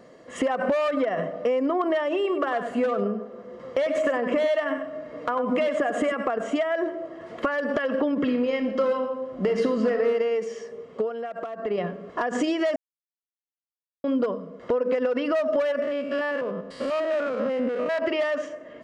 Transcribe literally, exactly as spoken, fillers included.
se apoya en una invasión extranjera, aunque esa sea parcial, falta el cumplimiento de sus deberes con la patria. Así de mundo, porque lo digo fuerte y claro, todos los vendepatrias